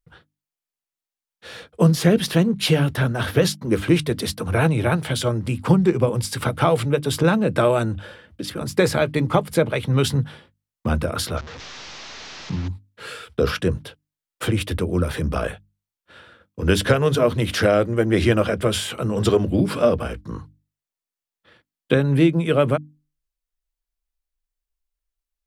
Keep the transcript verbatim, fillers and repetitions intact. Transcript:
Und selbst wenn Kiartan nach Westen geflüchtet ist, um Rani Ranfason die Kunde über uns zu verkaufen, wird es lange dauern, bis wir uns deshalb den Kopf zerbrechen müssen, meinte Aslak. Hm, das stimmt, pflichtete Olaf ihm bei. Und es kann uns auch nicht schaden, wenn wir hier noch etwas an unserem Ruf arbeiten. Denn wegen ihrer Wa